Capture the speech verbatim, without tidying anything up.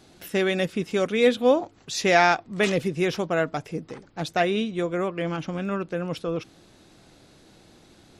Beneficio-riesgo sea beneficioso para el paciente. Hasta ahí yo creo que más o menos lo tenemos todos.